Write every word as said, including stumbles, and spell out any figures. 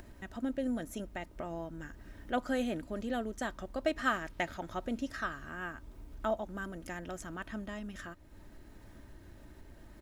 เพราะมันเป็นเหมือนสิ่งแปลกปลอมอะเราเคยเห็นคนที่เรารู้จักเขาก็ไปผ่าแต่ของเขาเป็นที่ขาเอาออกมาเหมือนกันเราสามารถทำได้ไหมคะ